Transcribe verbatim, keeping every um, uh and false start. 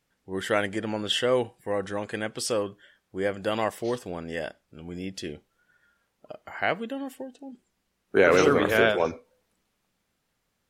We're trying to get him on the show for our drunken episode. We haven't done our fourth one yet, and we need to. Uh, have we done our fourth one? Yeah, we haven't done our fifth one.